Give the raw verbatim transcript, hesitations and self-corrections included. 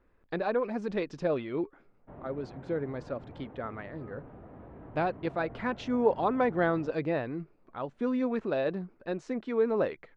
And I don't hesitate to tell you, I was exerting myself to keep down my anger, that if I catch you on my grounds again, I'll fill you with lead and sink you in the lake.